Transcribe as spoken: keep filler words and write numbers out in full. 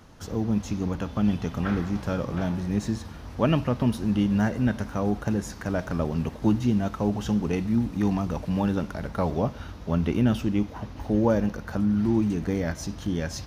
abubuwan ci gaba ta fannin technology tare da online businesses. Wannan platforms din dai na ina ta kawo kalas kala kala wanda ko jiya na kawo kusan guda biyu, yau ma ga kuma wani zan ƙara kawowa wanda ina so dai kowa ya rinka kallo ya ga ya suke ya suke